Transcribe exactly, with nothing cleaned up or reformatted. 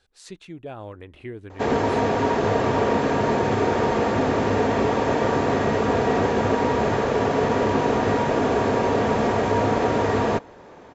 Sit you down and hear the news.